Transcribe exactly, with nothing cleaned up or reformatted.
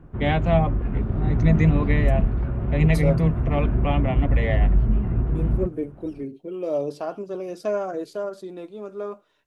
गया था। इतना इतने दिन हो गए यार, कहीं ना कहीं अच्छा। तो ट्रैवल प्लान बनाना पड़ेगा यार। बिल्कुल बिल्कुल बिल्कुल, अ, साथ में चलेंगे। ऐसा ऐसा सीन है कि मतलब